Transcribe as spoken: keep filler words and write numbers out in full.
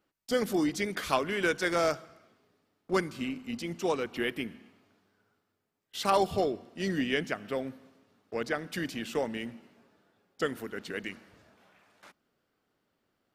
政府已经考虑了这个问题，已经做了决定。稍后英语演讲中，我将具体说明政府的决定。